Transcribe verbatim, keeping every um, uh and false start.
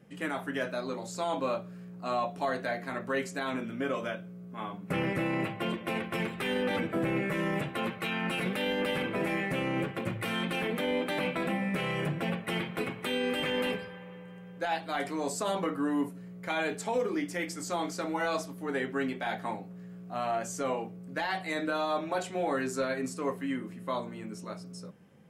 You cannot forget that little samba uh, part that kind of breaks down in the middle. That um, that like little samba groove kind of totally takes the song somewhere else before they bring it back home. Uh, so that and uh, much more is uh, in store for you if you follow me in this lesson. So.